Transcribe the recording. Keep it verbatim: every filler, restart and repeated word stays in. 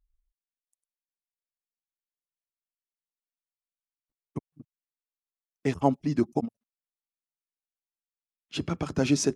Est rempli de comment. Je n'ai pas partagé cette